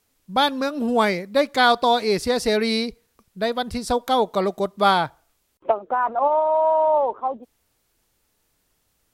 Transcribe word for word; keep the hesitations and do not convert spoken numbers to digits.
บ้านเมืองห้วยได้กล่าวต่อเอเชียเสรีในวันที่ยี่สิบเก้ากรกฎาคมว่าต้องการโอ้เขา